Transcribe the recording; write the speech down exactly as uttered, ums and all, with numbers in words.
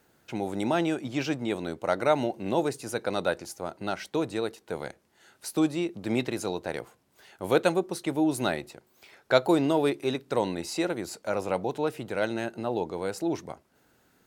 Вашему вниманию ежедневную программу «Новости законодательства. На что делать ТВ». В студии Дмитрий Золотарев. В этом выпуске вы узнаете, какой новый электронный сервис разработала Федеральная налоговая служба,